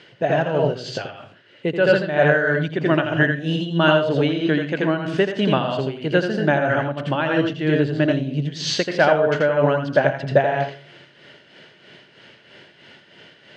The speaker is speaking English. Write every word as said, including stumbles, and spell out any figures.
battle this stuff. It doesn't matter, you could run one hundred eighty miles a week, or you could run fifty miles a week. It doesn't matter how much mileage you do, as many, you can do six-hour trail runs back to back.